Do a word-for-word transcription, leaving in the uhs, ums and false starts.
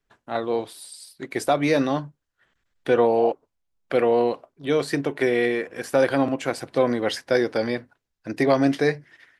a los, y que está bien, ¿no? Pero, pero yo siento que está dejando mucho al sector universitario también. Antiguamente